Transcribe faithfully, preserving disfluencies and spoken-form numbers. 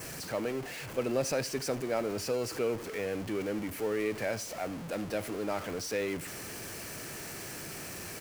it's coming. But unless I stick something on an oscilloscope and do an M D Fourier test, I'm, I'm definitely not going to save